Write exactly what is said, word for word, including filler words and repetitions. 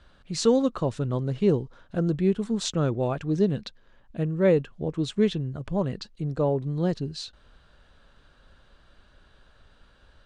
He saw the coffin on the hill, and the beautiful Snow White within it, and read what was written upon it in golden letters.